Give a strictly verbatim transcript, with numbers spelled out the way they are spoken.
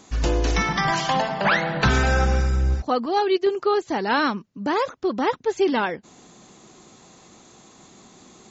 خوږو اوریدونکو سلام. برق په برق پسې لاړ.